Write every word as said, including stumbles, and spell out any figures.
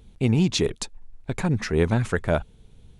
In Egypt, a country of Africa,